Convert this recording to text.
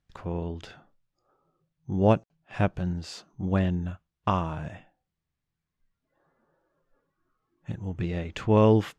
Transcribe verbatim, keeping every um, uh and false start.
called What Happens When I. It will be a twelve